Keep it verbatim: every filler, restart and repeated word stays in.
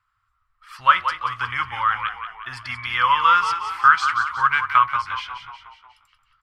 Flight of the Newborn is Di Meola's first recorded composition.